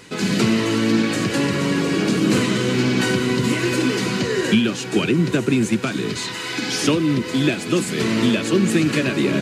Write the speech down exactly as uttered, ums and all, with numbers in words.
Los cuarenta principales. Son las doce, las once en Canarias.